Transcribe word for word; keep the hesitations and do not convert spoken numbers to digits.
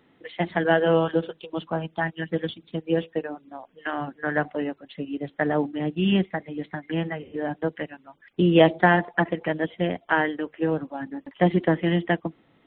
se han salvado los últimos cuarenta años de los incendios, pero no no no lo han podido conseguir. Está la U M E allí, están ellos también ayudando, pero no. Y ya está acercándose al núcleo urbano. La situación está complicada.